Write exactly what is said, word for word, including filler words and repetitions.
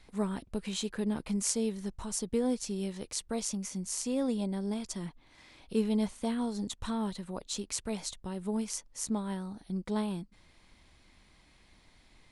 write because she could not conceive the possibility of expressing sincerely in a letter even a thousandth part of what she expressed by voice, smile, and glance.